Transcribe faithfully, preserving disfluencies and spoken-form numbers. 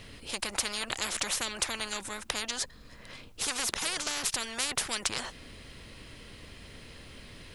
he continued after some turning over of pages. He was paid last on May twentieth.